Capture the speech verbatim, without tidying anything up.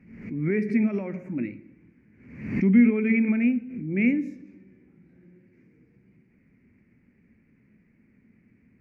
wasting a lot of money. To be rolling in money means